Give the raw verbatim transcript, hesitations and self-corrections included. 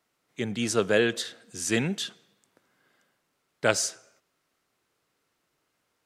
in dieser Welt sind, dass